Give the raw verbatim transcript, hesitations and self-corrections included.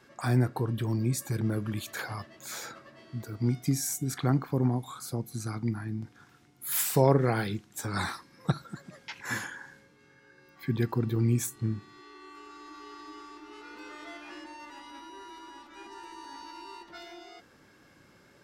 ein Akkordeonist ermöglicht hat. Damit ist das Klangform auch sozusagen ein Vorreiter für die Akkordeonisten.